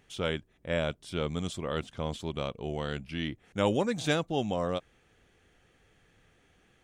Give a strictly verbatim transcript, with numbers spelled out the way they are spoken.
site at uh, minnesota arts council dot org. Now, one example, Mara,